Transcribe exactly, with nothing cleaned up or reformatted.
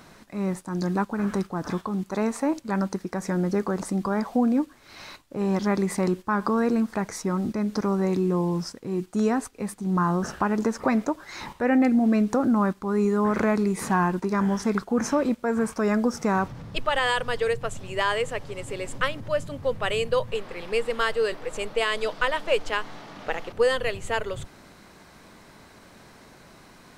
eh, estando en la cuarenta y cuatro con trece, la notificación me llegó el cinco de junio, eh, realicé el pago de la infracción dentro de los eh, días estimados para el descuento, pero en el momento no he podido realizar, digamos, el curso y pues estoy angustiada. Y para dar mayores facilidades a quienes se les ha impuesto un comparendo entre el mes de mayo del presente año a la fecha, para que puedan realizar los